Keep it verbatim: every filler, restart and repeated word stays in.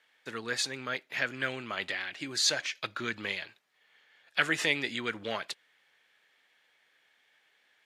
that are listening might have known my dad. He was such a good man. Everything that you would want.